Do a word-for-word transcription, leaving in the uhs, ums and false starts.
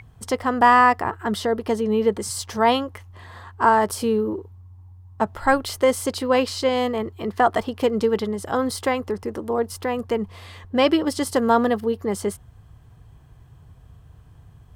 to come back. I'm sure because he needed the strength uh, to approach this situation and, and felt that he couldn't do it in his own strength or through the Lord's strength. And maybe it was just a moment of weakness. His